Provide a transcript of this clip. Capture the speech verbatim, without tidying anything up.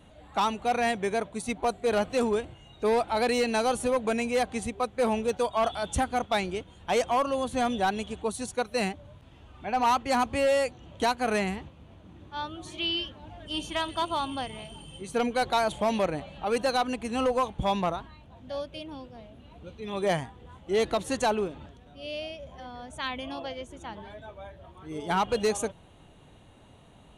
काम कर रहे हैं बगैर किसी पद पे रहते हुए, तो अगर ये नगर सेवक बनेंगे या किसी पद पे होंगे तो और अच्छा कर पाएंगे। आइए और लोगों से हम जानने की कोशिश करते हैं। मैडम, आप यहाँ पे क्या कर रहे हैं? हम श्री ई श्रम का फॉर्म भर रहे हैं। ई श्रम का फॉर्म भर रहे हैं। अभी तक आपने कितने लोगों का फॉर्म भरा? दो तीन हो गए। दो तीन हो गया है। ये कब से चालू है? ये साढ़े नौ बजे से चालू है। यहाँ पे देख सकते